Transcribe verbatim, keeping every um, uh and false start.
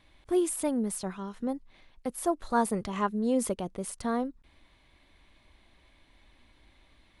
Please sing, Mister Hoffman. It's so pleasant to have music at this time.